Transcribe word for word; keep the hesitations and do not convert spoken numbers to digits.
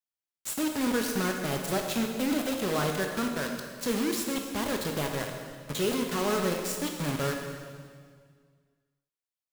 Sleep Number smart beds let you individualize your comfort, so you sleep better together. J D Power rates Sleep Number